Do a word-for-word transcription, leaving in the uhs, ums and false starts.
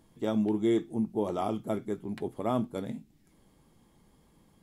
क्या मुर्गे उनको हलाल करके तो उनको फराम करें।